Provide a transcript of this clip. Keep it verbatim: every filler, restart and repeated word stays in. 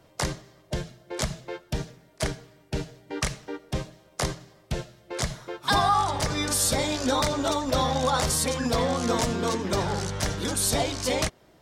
Oh, you say no, no, no, I say no, no, no, no. You say take